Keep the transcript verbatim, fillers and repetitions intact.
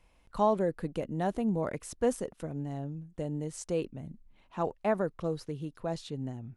Calder could get nothing more explicit from them than this statement, however closely he questioned them.